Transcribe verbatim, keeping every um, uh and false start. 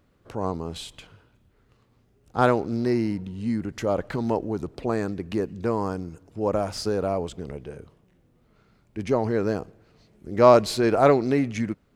promised. I don't need you to try to come up with a plan to get done what I said I was going to do. Did y'all hear that? And God said, I don't need you to